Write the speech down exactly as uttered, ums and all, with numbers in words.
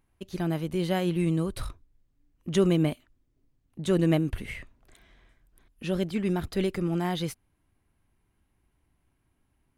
et qu'il en avait déjà élu une autre. Joe m'aimait. Joe ne m'aime plus. J'aurais dû lui marteler que mon âge est